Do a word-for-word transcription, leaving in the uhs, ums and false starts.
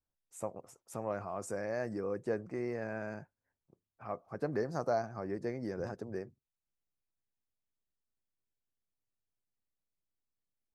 xong xong rồi họ sẽ dựa trên cái à, họ họ chấm điểm sao ta, họ dựa trên cái gì để họ chấm điểm?